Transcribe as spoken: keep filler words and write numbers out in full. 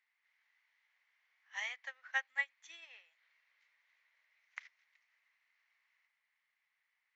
А это выходной день.